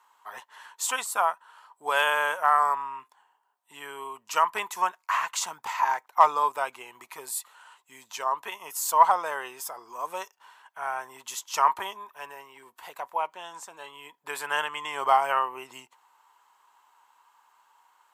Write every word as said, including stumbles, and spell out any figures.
right? Streets are where um you jump into an action-packed. I love that game because you jump in. It's so hilarious. I love it. And you just jump in, and then you pick up weapons, and then you there's an enemy nearby already.